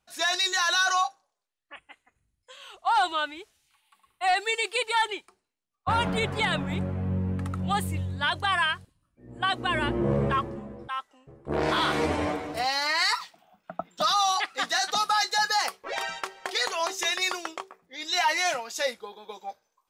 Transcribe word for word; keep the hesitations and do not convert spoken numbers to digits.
ṣe nílé aláró. Ó mọ̀ mi èmi ni Gideoni ó dídí ẹ̀mí mo sì lágbára lágbára takun takun. Ẹ́ jọ ìjẹ́ tó bá jẹ́ bẹ́ẹ̀ kí ló ń ṣe nínú ilé ayé ìránṣẹ́ ìgangan gangan.